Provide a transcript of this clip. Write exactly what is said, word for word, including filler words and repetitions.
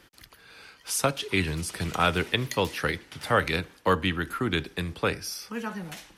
Such agents can either infiltrate the target or be recruited in place. What are you talking about?